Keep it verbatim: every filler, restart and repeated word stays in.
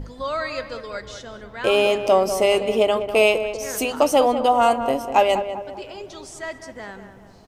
Entonces dijeron que cinco segundos antes habían